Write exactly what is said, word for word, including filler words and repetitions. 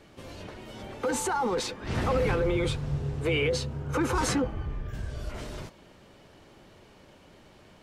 Passamos! Obrigado, amigos. Vês? Foi fácil.